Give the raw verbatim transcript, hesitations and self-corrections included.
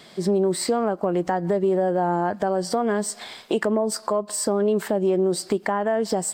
disminució en la qualitat de vida de, de les dones i que molts cops són infradiagnosticades, ja